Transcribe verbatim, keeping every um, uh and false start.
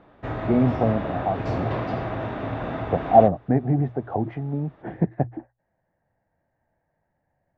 game plan and how to do it. So I don't know. Maybe, maybe it's the coach in me.